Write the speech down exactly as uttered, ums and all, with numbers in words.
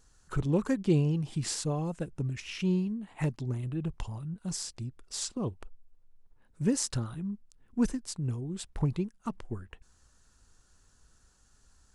could look again, he saw that the machine had landed upon a steep slope, this time with its nose pointing upward.